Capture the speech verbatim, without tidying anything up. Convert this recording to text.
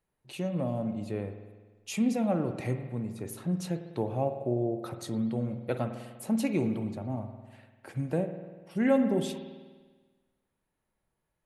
키우면 이제 취미생활로 대부분 이제 산책도 하고 같이 운동, 약간 산책이 운동이잖아. 근데 훈련도 시,